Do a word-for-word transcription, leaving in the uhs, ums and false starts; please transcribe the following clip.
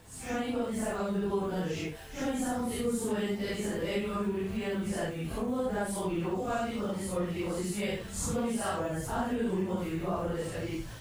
Storico distaccato di portaci, cioè siamo sicuri sull'interesse e non più il di servizio, non da solo, occupati con i soliti così si è, scusa mi sa, per le spalle, con i motivi di paura del